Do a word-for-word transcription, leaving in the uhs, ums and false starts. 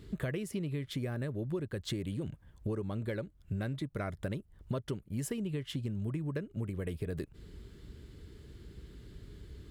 கடைசி நிகழ்ச்சியான ஒவ்வொரு கச்சேரியும் ஒரு மங்களம், நன்றி பிரார்த்தனை மற்றும் இசை நிகழ்ச்சியின் முடிவுடன் முடிவடைகிறது.